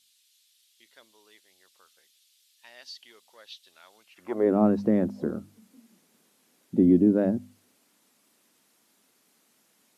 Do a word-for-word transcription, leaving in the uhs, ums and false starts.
You come believing you're perfect. I ask you a question. I want you to give me an honest answer. Do you do that?